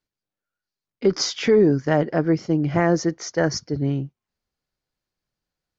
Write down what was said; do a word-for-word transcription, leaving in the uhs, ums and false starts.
It's true that everything has its destiny.